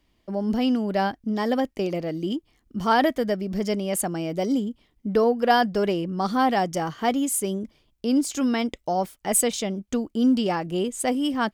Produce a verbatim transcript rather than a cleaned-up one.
ಒಂಬೈನೂರ ನಲವತ್ತೇಳರಲ್ಲಿ ಭಾರತದ ವಿಭಜನೆಯ ಸಮಯದಲ್ಲಿ, ಡೋಗ್ರಾ ದೊರೆ ಮಹಾರಾಜ ಹರಿ Singh instrument of accession to ಇಂಡಿಯಾಗೆ ಸಹಿ ಹಾಕಿದರು.